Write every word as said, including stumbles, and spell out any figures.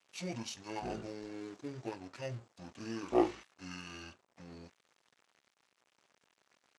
そうですね。あの、今回のキャンプで、えーっと、